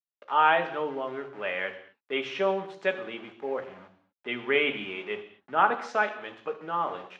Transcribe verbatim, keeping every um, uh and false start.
Eyes no longer glared. They shone steadily before him. They radiated, not excitement, but knowledge.